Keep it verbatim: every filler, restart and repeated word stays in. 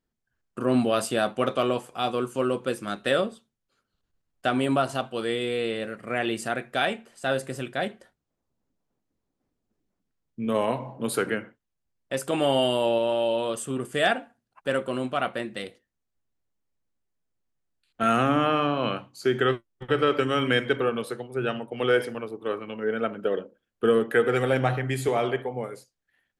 rumbo hacia Puerto Alof- Adolfo López Mateos. También vas a poder realizar kite. ¿Sabes qué es el kite? No, no sé qué. Es como surfear, pero con un parapente. Ah, sí, creo que lo tengo en mente, pero no sé cómo se llama, cómo le decimos nosotros, eso no me viene a la mente ahora. Pero creo que tengo la imagen visual de cómo es.